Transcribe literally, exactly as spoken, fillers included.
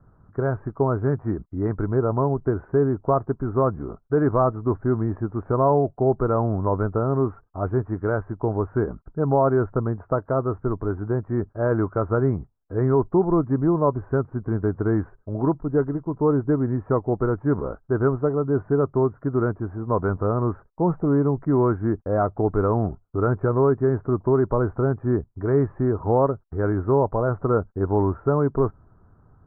Cresce com a gente e em primeira mão o terceiro e quarto episódio, derivados do filme institucional Coopera um, noventa anos, A Gente Cresce com Você. Memórias também destacadas pelo presidente Hélio Casarim. Em outubro de mil novecentos e trinta e três, um grupo de agricultores deu início à cooperativa. Devemos agradecer a todos que durante esses noventa anos construíram o que hoje é a Coopera um. Durante a noite, a instrutora e palestrante Grace Rohr realizou a palestra Evolução e Prosperidade.